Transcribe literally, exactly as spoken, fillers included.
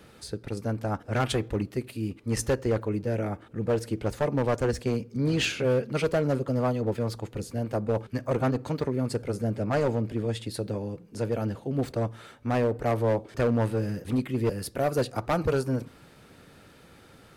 prezydenta, raczej polityki, niestety jako lidera lubelskiej Platformy Obywatelskiej, niż no, rzetelne wykonywanie obowiązków prezydenta, bo organy kontrolujące prezydenta mają wątpliwości co do zawieranych umów, to mają prawo te umowy wnikliwie sprawdzać, a pan prezydent